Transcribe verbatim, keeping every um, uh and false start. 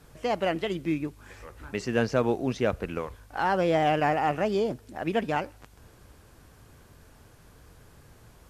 Per Angeli Puyo. Mais c'est dans ça où s'y appelle l'or. Ah, ben, al Rayé, à Villarreal.